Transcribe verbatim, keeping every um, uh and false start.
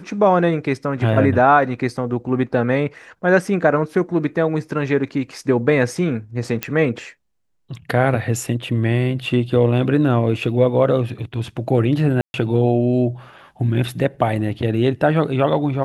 futebol, né? Em questão de É. qualidade, em questão do clube também. Mas assim, cara, no seu clube tem algum estrangeiro que, que se deu bem assim, recentemente? Cara, recentemente, que eu lembre, não. Chegou agora, eu, eu torço pro Corinthians, né? Chegou o, o Memphis Depay, né? Que ele, ele tá, jo- joga alguns jogos